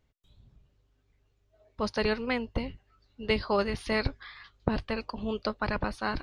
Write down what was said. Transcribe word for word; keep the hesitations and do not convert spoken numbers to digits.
Posteriormente dejó de ser parte del conjunto para pasar